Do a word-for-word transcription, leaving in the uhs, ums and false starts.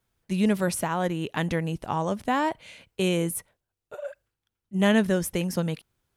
the universality underneath all of that is none of those things will make